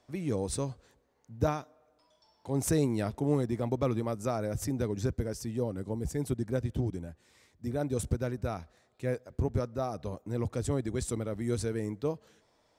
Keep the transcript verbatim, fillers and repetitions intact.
meraviglioso da consegna al Comune di Campobello di Mazara e al Sindaco Giuseppe Castiglione come senso di gratitudine, di grande ospitalità che proprio ha dato nell'occasione di questo meraviglioso evento.